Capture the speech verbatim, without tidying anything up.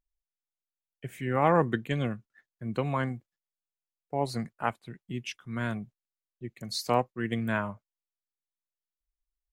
If you are a beginner and don't mind pausing after each command, you can stop reading now.